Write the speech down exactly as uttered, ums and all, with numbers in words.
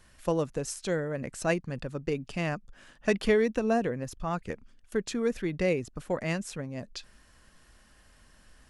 full of the stir and excitement of a big camp, had carried the letter in his pocket for two or three days before answering it.